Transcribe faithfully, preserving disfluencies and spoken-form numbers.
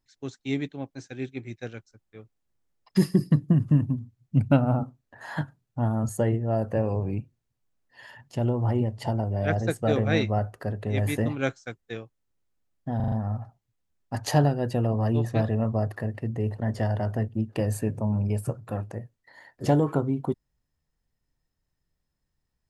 Expose किए भी तुम अपने शरीर के भीतर रख सकते हो। हाँ। हाँ सही बात है वो भी। चलो भाई, अच्छा लगा रख यार इस सकते हो बारे में भाई, बात करके ये भी वैसे। तुम रख सकते हो। हाँ, अच्छा लगा। चलो भाई, तो इस फिर बारे में बात करके देखना चाह रहा था कि कैसे तुम ये सब करते। चलो कभी कुछ